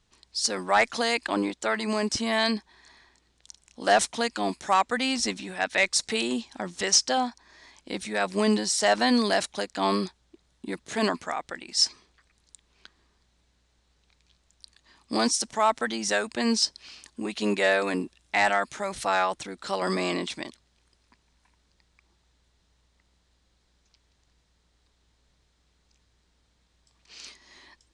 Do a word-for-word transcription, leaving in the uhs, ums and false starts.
So right click on your thirty-one ten, left click on Properties if you have X P or Vista. If you have Windows seven, left click on your printer properties. Once the properties opens, we can go and add our profile through color management.